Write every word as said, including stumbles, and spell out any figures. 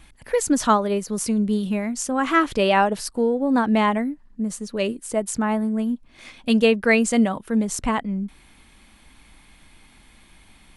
The Christmas holidays will soon be here, so a half-day out of school will not matter, Missus Waite said smilingly, and gave Grace a note for Miss Patton.